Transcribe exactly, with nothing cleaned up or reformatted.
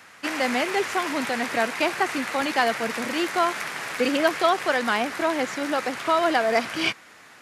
de Mendelssohn junto a nuestra Orquesta Sinfónica de Puerto Rico, dirigidos todos por el maestro Jesús López Cobos. La verdad es que